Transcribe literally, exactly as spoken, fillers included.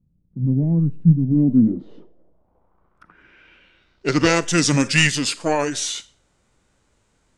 from the waters to the wilderness. At the baptism of Jesus Christ,